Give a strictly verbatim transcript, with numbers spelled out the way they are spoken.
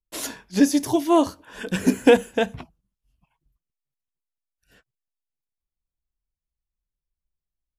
Je suis trop fort.